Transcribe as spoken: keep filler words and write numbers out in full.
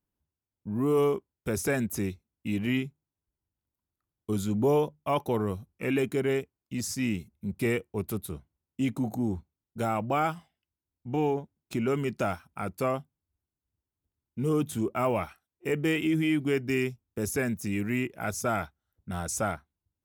ruo pesentị iri ozugbo ọ kụrụ elekere isii nke ụtụtụ. Ikuku ga-agba bụ kilomita atọ n'otu awa ebe ihu igwe dị pesentị iri asaa na asaa.